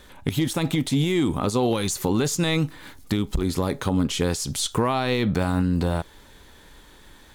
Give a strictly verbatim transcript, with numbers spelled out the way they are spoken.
A huge thank you to you, as always, for listening. Do please like, comment, share, subscribe, and uh,